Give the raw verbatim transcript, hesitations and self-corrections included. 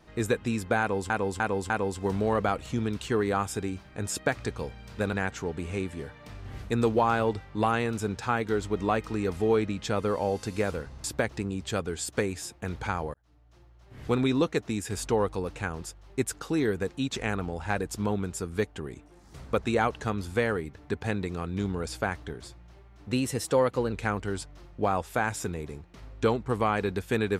is that these battles, battles, battles, battles were more about human curiosity and spectacle than a natural behavior. In the wild, lions and tigers would likely avoid each other altogether, respecting each other's space and power. When we look at these historical accounts, it's clear that each animal had its moments of victory, but the outcomes varied depending on numerous factors. These historical encounters, while fascinating, don't provide a definitive